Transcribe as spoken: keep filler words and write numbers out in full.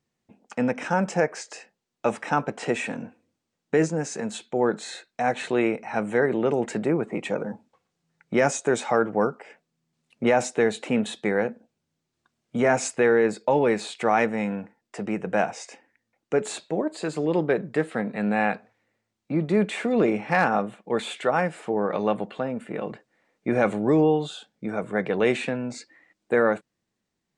in the context of competition, business and sports actually have very little to do with each other. Yes, there's hard work. Yes, there's team spirit. Yes, there is always striving to be the best. But sports is a little bit different in that you do truly have or strive for a level playing field. You have rules, you have regulations, there are